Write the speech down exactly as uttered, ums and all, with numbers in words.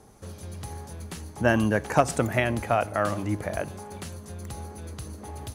than to custom hand cut our own D-pad.